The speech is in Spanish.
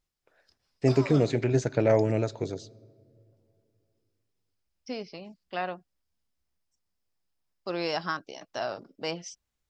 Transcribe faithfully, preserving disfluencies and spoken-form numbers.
Siento que uno siempre le saca la bueno a las cosas. Sí, sí, claro. Porque, ajá, tía, tal vez.